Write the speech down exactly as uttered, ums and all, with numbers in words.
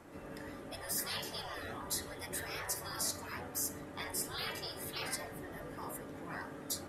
It was slightly marked with the transverse stripes and slightly flattened with a pelvic ground.